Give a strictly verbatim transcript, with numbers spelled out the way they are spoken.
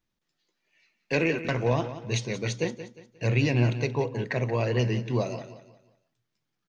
Herri Elkargoa, besteak beste, herrien arteko elkargoa ere deitua da.